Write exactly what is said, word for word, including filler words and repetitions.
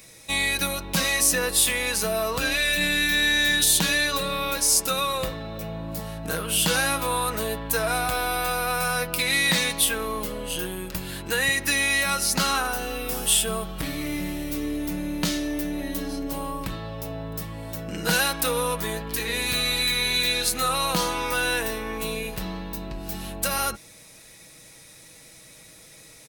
Ідуть тисячі, залишилось сто. Невже вони такі чужі? Не йди, я знаю, що пізно. Не тобі, ти знов мені.